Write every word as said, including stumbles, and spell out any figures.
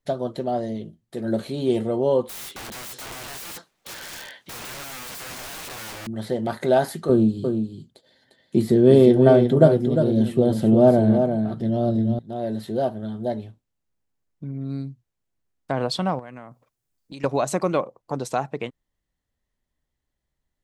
están con temas de tecnología y robots, no sé, más clásico y, y, y se ve en una aventura que tiene que ayudar a salvar a, a que no hagan nada de la ciudad, que no hagan daño. Mm, la verdad suena bueno. ¿Y lo jugaste cuando, cuando estabas pequeño?